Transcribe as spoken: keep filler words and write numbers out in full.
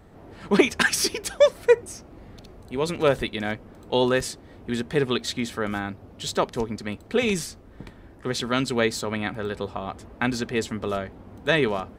Wait, I see dolphins! He wasn't worth it, you know. All this, he was a pitiful excuse for a man. Just stop talking to me, please! Clarissa runs away, sobbing out her little heart. Anders appears from below. There you are.